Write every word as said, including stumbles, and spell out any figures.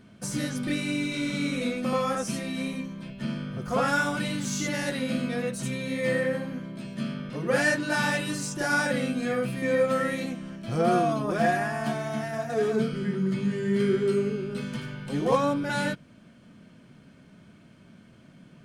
This is being bossy. A clown is shedding a tear. A red light is starting your fury. Oh, happy New Year. A woman